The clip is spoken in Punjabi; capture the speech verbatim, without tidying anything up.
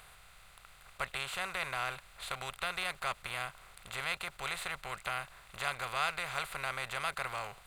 ਪਟੀਸ਼ਨ ਦੇ ਨਾਲ ਸਬੂਤਾਂ ਦੀਆਂ ਕਾਪੀਆਂ ਜਿਵੇਂ ਕਿ ਪੁਲਿਸ ਰਿਪੋਰਟਾਂ ਜਾਂ ਗਵਾਹ ਦੇ ਹਲਫ਼ਨਾਮੇ ਜਮ੍ਹਾਂ ਕਰਵਾਓ।